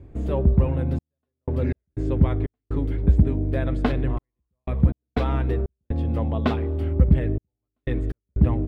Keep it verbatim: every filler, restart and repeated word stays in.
So rolling the over so I can recoup this loot that I'm spending. I put divine intention on my life. Repent, sins, don't